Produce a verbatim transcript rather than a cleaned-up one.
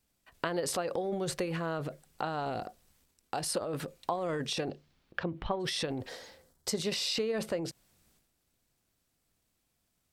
And it's like almost they have a, a sort of urge and compulsion to just share things.